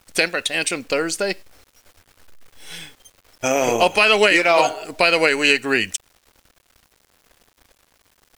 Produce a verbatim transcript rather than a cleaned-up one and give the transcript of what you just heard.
Temper Tantrum Thursday? Oh, oh by the way, you know, uh, by the way, we agreed.